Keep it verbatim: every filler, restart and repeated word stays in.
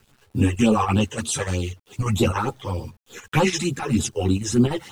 Nedělá, nekecej, no dělá to. Každý talíř olízne